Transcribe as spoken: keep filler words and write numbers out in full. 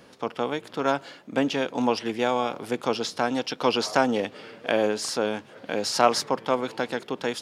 sportowej, która będzie umożliwiała wykorzystanie czy korzystanie z sal sportowych, tak jak tutaj